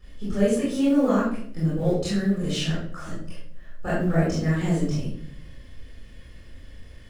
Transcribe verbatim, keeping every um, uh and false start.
He placed the key in the lock, and the bolt turned with a sharp click. Button-Bright did not hesitate.